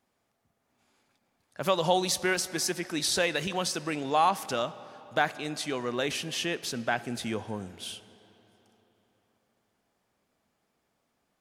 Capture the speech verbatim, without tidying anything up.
I felt the Holy Spirit specifically say that he wants to bring laughter back into your relationships and back into your homes.